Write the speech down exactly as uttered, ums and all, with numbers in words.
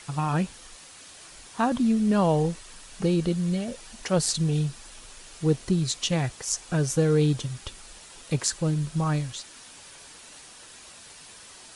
I? How do you know they didn't trust me with these checks as their agent? Exclaimed Myers.